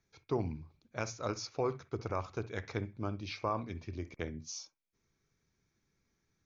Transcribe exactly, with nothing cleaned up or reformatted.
Dumm. Erst als Volk betrachtet erkennt man die Schwarmintelligenz.